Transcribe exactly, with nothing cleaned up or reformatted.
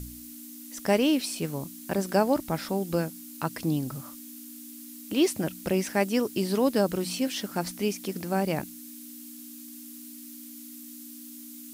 Скорее всего, разговор пошел бы о книгах. Лиснер происходил из рода обрусевших австрийских дворян.